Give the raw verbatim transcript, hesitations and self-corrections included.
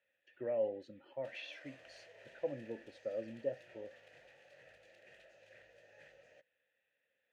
growls and harsh shrieks are common vocal styles in deathcore.